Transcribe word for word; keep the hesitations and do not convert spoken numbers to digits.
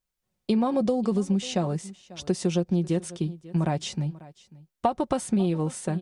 И мама долго возмущалась, что сюжет не детский, мрачный. Папа посмеивался,